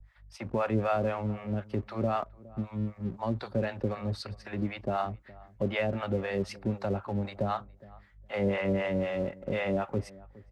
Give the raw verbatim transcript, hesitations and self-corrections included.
si può arrivare a un'architettura, mhmm, molto coerente con il nostro stile di vita odierno, dove si punta alla comodità, ehm, e a questi